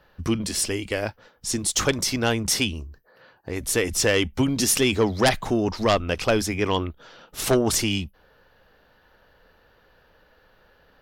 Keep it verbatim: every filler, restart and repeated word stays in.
Bundesliga since twenty nineteen. It's it's a Bundesliga record run. They're closing in on forty